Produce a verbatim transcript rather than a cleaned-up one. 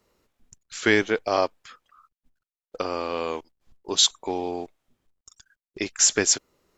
फिर आप अ, उसको एक स्पेसिफिक